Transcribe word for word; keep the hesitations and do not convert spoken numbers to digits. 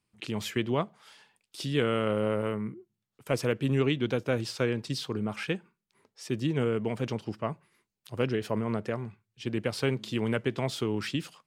client suédois, qui, euh, face à la pénurie de data scientists sur le marché, s'est dit euh, « bon, en fait, j'en trouve pas. En fait, je vais les former en interne. J'ai des personnes qui ont une appétence aux chiffres,